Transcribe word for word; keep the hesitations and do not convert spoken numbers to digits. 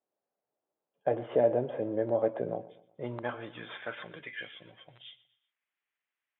Alicia Adams a une mémoire étonnante et une merveilleuse façon de décrire son enfance.